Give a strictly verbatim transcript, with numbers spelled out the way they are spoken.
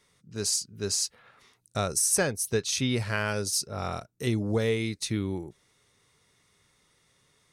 this this uh, sense that she has uh, a way to